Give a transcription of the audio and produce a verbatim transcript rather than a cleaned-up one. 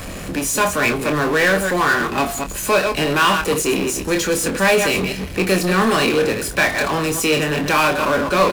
be suffering from a rare form of foot and mouth disease, which was surprising because normally you would expect to only see it in a dog or a goat.